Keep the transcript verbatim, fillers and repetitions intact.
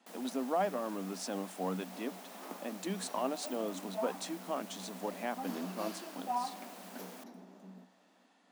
It was the right arm of the semaphore that dipped, and Duke's honest nose was but too conscious of what happened in consequence.